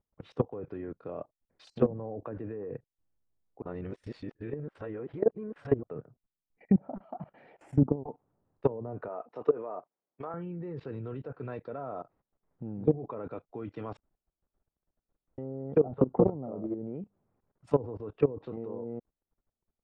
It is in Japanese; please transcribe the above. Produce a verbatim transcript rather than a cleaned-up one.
一声というか、主張のおかげで、こう何のしレム採用ヒアリング採用だな。すごそう、なんか、例えば、満員電車に乗りたくないから、い。うん。午後から学校行けます。えー、あ、そう、今日ちょっコとロナを理由にそうそうそう、今日ちょっと、え